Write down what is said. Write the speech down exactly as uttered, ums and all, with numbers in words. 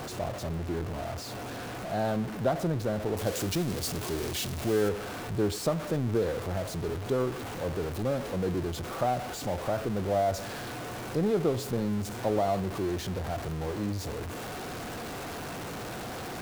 spots on the beer glass. And that's an example of heterogeneous nucleation, where there's something there, perhaps a bit of dirt or a bit of lint, or maybe there's a crack, a small crack in the glass. Any of those things allow nucleation to happen more easily.